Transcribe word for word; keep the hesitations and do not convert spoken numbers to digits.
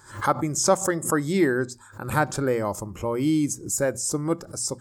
have been suffering for years and had to lay off employees, said Summit